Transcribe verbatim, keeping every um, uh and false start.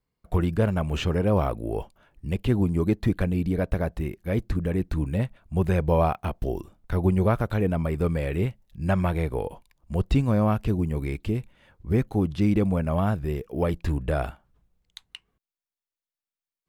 Kũringana na mũcorere waguo, nĩ kĩgunyũ gĩtuĩkanĩirie gatagatĩ ga itunda rĩtune mũthemba wa apple. Kagunyũ gaka karĩ na maitho merĩ na magego. Mũting'oe wa kĩgunyũ gĩkĩ wĩkũnjĩire mwena wa thĩ wa itunda.